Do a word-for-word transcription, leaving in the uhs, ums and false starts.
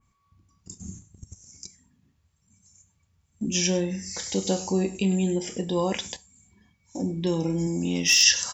джой кто такой эминов эдуард дурмишханов